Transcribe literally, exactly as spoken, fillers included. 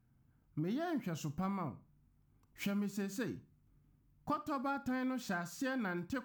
Meyɛ nhwɛso pama wo. Hwɛ me sesei. Kɔtɔbaatan no hyɛ aseɛ nante